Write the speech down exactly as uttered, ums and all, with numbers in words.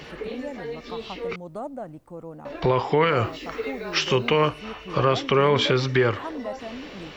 Плохое? Что-то расстроился Сбер.